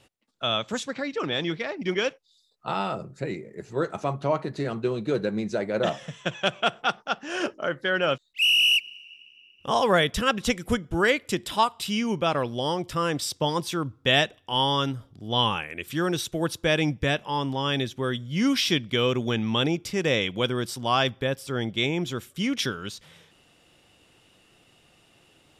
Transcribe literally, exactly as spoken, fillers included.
Uh, first, Rick, how are you doing, man? You okay? You doing good? Ah, hey, if we're, if I'm talking to you, I'm doing good. That means I got up. All right, fair enough. All right, time to take a quick break to talk to you about our longtime sponsor, Bet Online. If you're into sports betting, Bet Online is where you should go to win money today, whether it's live bets during games or futures.